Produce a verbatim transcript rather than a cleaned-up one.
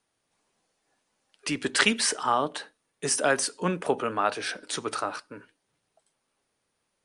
Die Betriebsart ist als unproblematisch zu betrachten.